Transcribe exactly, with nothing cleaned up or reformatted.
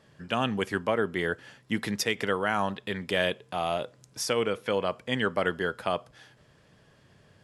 done with your butterbeer, you can take it around and get uh, soda filled up in your butterbeer cup.